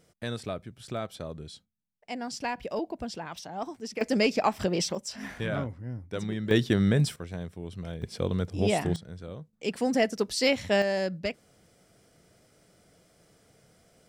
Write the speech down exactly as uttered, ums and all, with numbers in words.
En dan slaap je op een slaapzaal dus. En dan slaap je ook op een slaapzaal. Dus ik heb het een beetje afgewisseld. Ja, oh, ja. Daar moet je een beetje een mens voor zijn volgens mij. Hetzelfde met hostels ja. en zo. Ik vond het het op zich... Uh, back...